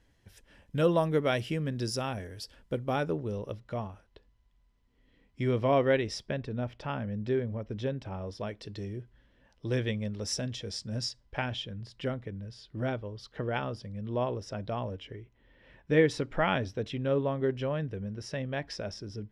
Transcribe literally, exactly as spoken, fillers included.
no longer by human desires, but by the will of God. You have already spent enough time in doing what the Gentiles like to do, living in licentiousness, passions, drunkenness, revels, carousing, and lawless idolatry. They are surprised that you no longer join them in the same excesses of